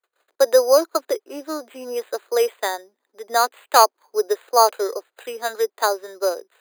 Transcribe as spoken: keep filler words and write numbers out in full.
But the work of the evil genius of Laysan did not stop with the slaughter of three hundred thousand birds.